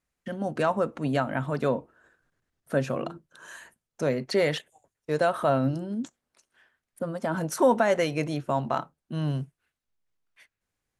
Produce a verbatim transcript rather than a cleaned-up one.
是目标会不一样，然后就分手了。对，这也是我觉得很，怎么讲，很挫败的一个地方吧。嗯。